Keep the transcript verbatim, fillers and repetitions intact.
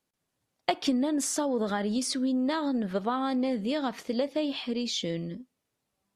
Akken ad nessaweḍ ɣer yiswi-nneɣ nebda anadi ɣef tlata yeḥricen.